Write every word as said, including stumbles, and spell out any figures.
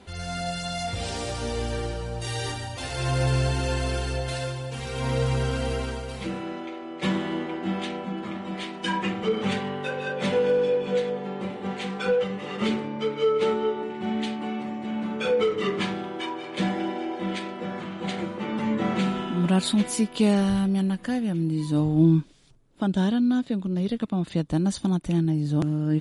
Sontsika mianakavy amin'izao fandaharana fiangonana iraka mpampiadana sy fanantenana izao